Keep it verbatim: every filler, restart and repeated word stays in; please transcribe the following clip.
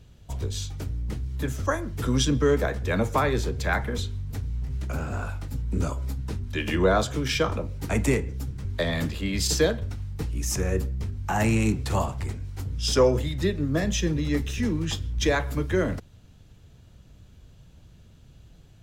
This. Did Frank Gusenberg identify his attackers? Uh, no. Did you ask who shot him? I did. And he said? He said, I ain't talking. So he didn't mention the accused, Jack McGurn.